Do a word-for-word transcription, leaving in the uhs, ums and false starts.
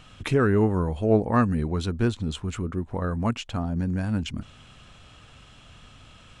To carry over a whole army was a business which would require much time and management.